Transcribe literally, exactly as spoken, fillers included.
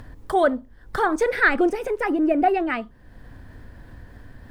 คุณของฉันหายคุณจะให้ฉันใจเย็นๆได้ยังไง